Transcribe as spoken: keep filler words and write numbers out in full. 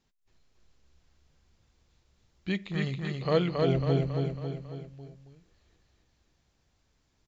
пикник альбомы